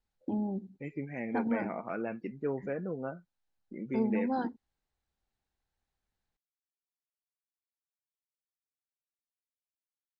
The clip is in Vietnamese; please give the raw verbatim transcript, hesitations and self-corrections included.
Ừ, Mấy phim Hàn đợt xong này rồi. họ họ làm chỉnh chu phết luôn á, diễn Ừ, viên đẹp. đúng rồi.